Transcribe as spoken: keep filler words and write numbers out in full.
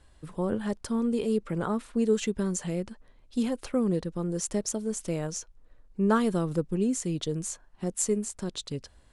Gevrol had torn the apron off Widow Chupin's head. He had thrown it upon the steps of the stairs. Neither of the police agents had since touched it.